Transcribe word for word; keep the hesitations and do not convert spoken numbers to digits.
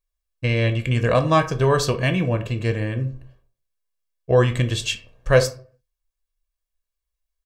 And you can either unlock the door so anyone can get in, or you can just press